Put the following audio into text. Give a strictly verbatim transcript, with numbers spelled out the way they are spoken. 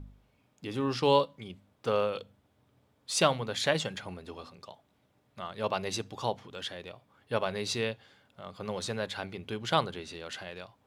也就是说你的项目的筛选成本就会很高啊，要把那些不靠谱的筛掉，要把那些呃可能我现在产品对不上的这些要拆掉